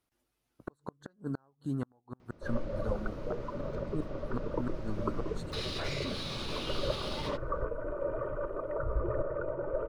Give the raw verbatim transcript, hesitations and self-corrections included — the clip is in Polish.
Po skończeniu nauki nie mogłem wytrzymać w domu. Nie było możliwości.